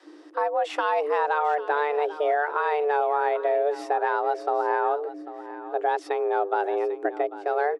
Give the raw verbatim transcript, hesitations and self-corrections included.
I wish I had our Dinah here, I know I do, said Alice aloud, addressing nobody in particular.